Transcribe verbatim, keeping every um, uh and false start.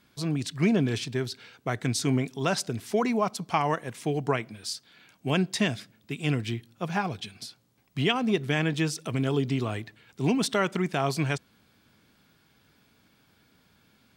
meets green initiatives by consuming less than forty watts of power at full brightness, one-tenth the energy of halogens. Beyond the advantages of an L E D light, the LumiStar three thousand has